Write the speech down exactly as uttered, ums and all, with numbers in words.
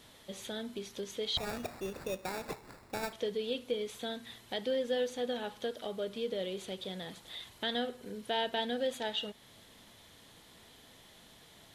دهستان بیست و سه شانس و هفتاد و یک دهستان و دو هزار و صد و هفتاد آبادی دارای سکنه است و بنا به سرشماری